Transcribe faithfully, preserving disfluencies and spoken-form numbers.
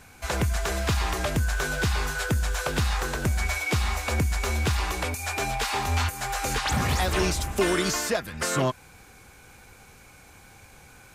At least forty-seven songs.